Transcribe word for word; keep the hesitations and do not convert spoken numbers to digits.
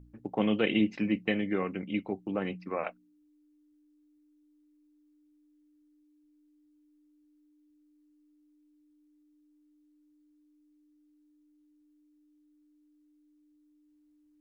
bu konuda eğitildiklerini gördüm ilkokuldan itibaren.